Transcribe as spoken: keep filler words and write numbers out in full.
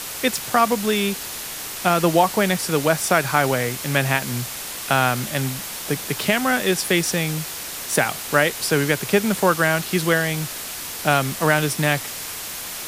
It's probably uh, the walkway next to the West Side Highway in Manhattan. Um, and the, the camera is facing south, right? So we've got the kid in the foreground. He's wearing um, around his neck